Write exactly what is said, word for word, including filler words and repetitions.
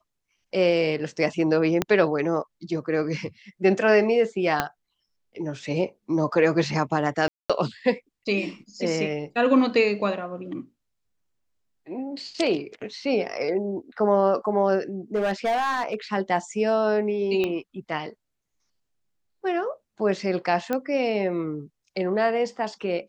eh, lo estoy haciendo bien, pero bueno, yo creo que dentro de mí decía, no sé, no creo que sea para tanto. Sí, sí, sí. Eh, Algo no te cuadraba bien. Sí, sí, eh, como, como demasiada exaltación Sí, y, y tal. Bueno, pues el caso que mm, en una de estas que